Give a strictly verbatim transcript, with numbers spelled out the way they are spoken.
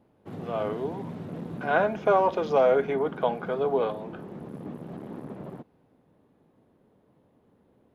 though, and felt as though he would conquer the world.